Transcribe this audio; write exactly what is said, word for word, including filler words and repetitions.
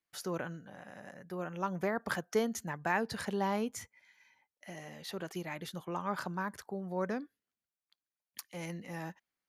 door een, uh, door een langwerpige tent naar buiten geleid, uh, zodat die rij dus nog langer gemaakt kon worden. En uh,